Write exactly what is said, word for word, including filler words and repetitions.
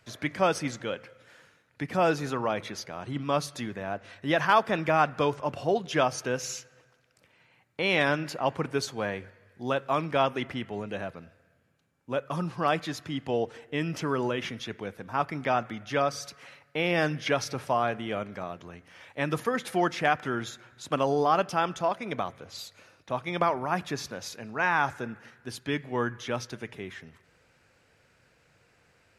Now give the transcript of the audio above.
It's because he's good. Because he's a righteous God. He must do that. And yet how can God both uphold justice and, I'll put it this way, let ungodly people into heaven? Let unrighteous people into relationship with him. How can God be just and justify the ungodly? And the first four chapters spent a lot of time talking about this, talking about righteousness and wrath and this big word, justification.